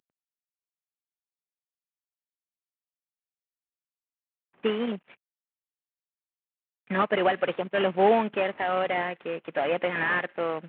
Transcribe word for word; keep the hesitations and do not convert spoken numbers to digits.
Sí, no, pero igual, por ejemplo, los bunkers ahora, que, que todavía pegan harto.